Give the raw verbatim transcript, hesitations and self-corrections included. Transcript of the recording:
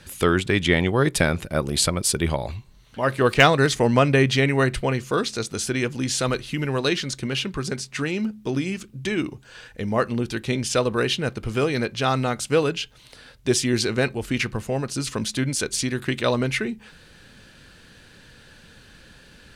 Thursday, January tenth at Lee's Summit City Hall. Mark your calendars for Monday, January twenty-first, as the City of Lee's Summit Human Relations Commission presents Dream, Believe, Do, a Martin Luther King celebration at the Pavilion at John Knox Village. This year's event will feature performances from students at Cedar Creek Elementary,